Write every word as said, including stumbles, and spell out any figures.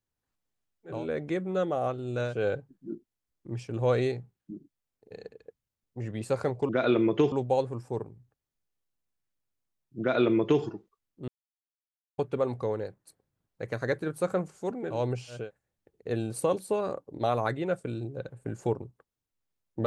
اه. الجبنة مع ال مش اللي هو ايه، مش بيسخن كله لا لما في تخرج. بعضه في الفرن. لا لما تخرج. حط بقى المكونات. لكن الحاجات اللي بتسخن في الفرن هو مش الصلصة مع العجينة في ال- في الفرن.